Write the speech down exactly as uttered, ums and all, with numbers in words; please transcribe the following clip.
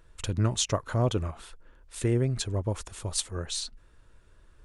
had not struck hard enough, fearing to rub off the phosphorus.